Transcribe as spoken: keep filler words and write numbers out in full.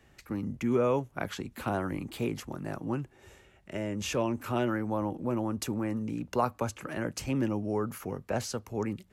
Screen duo. Actually, Connery and Cage won that one. And Sean Connery won, went on to win the Blockbuster Entertainment Award for Best Supporting